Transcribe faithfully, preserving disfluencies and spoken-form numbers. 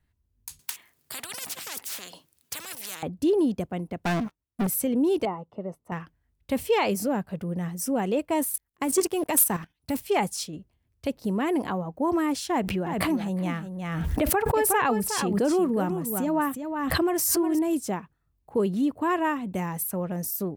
Kaduna jiha ce ta mabiya addini daban-daban, Musulmi da Kirista. Tafiya zuwa Kaduna zuwa Legas a jirgin ƙasa tafiya ce ta kimanin awa goma sha biyu a kan hanya. Da farko za a wuce garuruwa masu yawa kamar su Niger, Kogi, Kwara da sauransu.